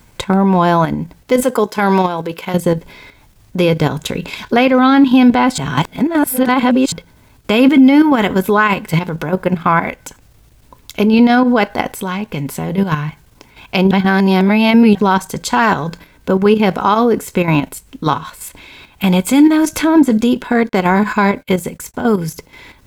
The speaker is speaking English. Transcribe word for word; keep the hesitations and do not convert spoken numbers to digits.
turmoil and physical turmoil because of the adultery. Later on, he and Bathsheba, and that's that David knew what it was like to have a broken heart. And you know what that's like, and so do I. And Miriam lost a child, but we have all experienced loss. And it's in those times of deep hurt that our heart is exposed.